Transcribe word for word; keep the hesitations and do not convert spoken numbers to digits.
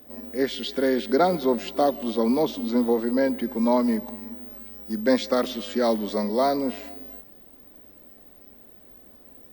estes três grandes obstáculos ao nosso desenvolvimento econômico e bem-estar social dos angolanos,